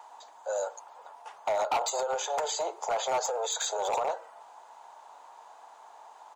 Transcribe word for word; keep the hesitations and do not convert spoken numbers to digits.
ኣብቲ ዘሎ ሽንገርሲ ናሽናል ሰርቪስ ስለ ዝኾነ